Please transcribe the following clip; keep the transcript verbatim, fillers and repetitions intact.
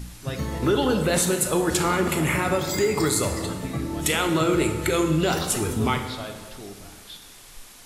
Little investments over time can have a big result. Download and go nuts with Microsoft.